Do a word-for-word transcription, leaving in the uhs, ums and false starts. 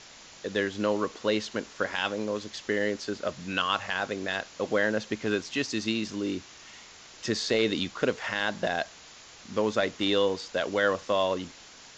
there's no replacement for having those experiences of not having that awareness, because it's just as easily to say that you could have had that, those ideals, that wherewithal, you